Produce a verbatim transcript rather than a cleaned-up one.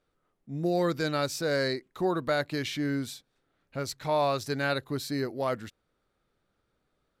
more than I say quarterback issues has caused inadequacy at wide receiver.